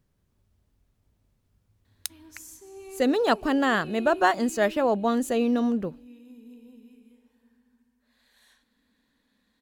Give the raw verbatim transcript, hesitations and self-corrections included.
Sɛ menya kwan a mebaba nsrahwɛ wɔ Bonsai nom do.